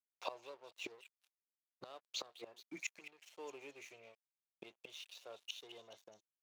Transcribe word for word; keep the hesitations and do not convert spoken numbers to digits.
Fazla batıyor. Ne yapsam yani üç günlük su orucu düşünüyorum. yetmiş iki saat bir şey yemesen.